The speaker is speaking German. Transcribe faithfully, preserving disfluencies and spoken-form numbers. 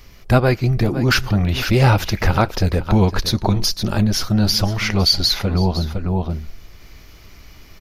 Dabei ging der ursprünglich wehrhafte Charakter der Burg zugunsten eines Renaissance-Schlosses verloren.